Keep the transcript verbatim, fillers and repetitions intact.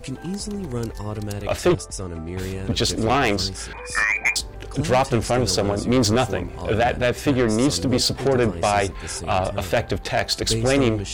You can easily run automatic tests on a myriad of just lines dropped in front of someone means nothing. That that figure needs to be supported by uh, effective text explaining